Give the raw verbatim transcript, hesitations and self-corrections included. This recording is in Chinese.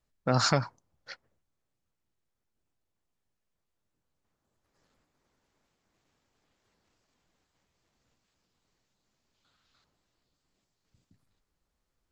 啊哈，